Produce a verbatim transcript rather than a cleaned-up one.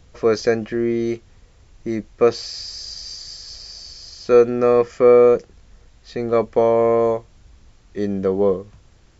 For a century he personified Singapore in the world.